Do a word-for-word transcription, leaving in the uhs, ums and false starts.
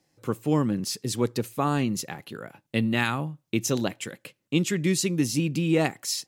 Performance is what defines Acura, and now it's electric. Introducing the Z D X,